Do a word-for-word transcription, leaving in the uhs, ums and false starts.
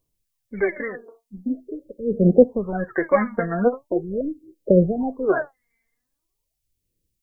Decret. Vistos els antecedents que consten en l'expedient que els han aturat.